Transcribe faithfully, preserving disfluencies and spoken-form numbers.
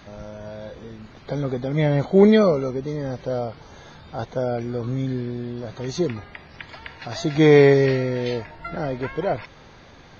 Están los que terminan en junio o los que tienen hasta hasta el dos mil, hasta diciembre. Así que nada, hay que esperar.